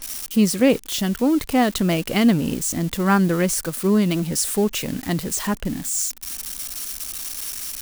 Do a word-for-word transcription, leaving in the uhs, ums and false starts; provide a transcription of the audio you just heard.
He's rich and won't care to make enemies and to run the risk of ruining his fortune and his happiness.